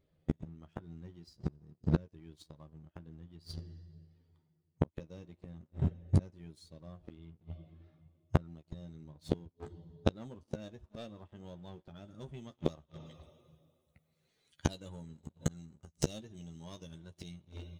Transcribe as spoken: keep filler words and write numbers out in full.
المحل النجس لا تجوز الصلاة في المحل النجس، وكذلك لا تجوز الصلاة في المكان المغصوب. الأمر الثالث قال رحمه الله تعالى أو في مقبرة. هذا هو من الثالث من المواضع التي